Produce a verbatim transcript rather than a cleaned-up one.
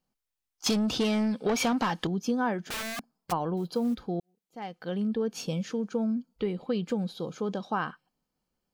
今天我想把读经二中保禄宗徒在格林多前书中对会众所说的话